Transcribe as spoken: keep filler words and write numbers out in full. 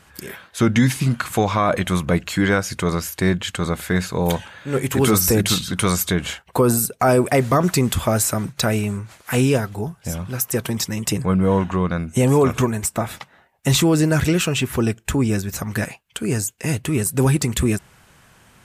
Yeah. So do you think for her it was by curious, it was a stage, it was a face, or no? It was, it was a stage. It was, it was a stage. Because I I bumped into her sometime a year ago, yeah. last year, twenty nineteen, when we were all grown and yeah, we were all grown and stuff. And she was in a relationship for like two years with some guy. Two years, eh? Two years. They were hitting two years.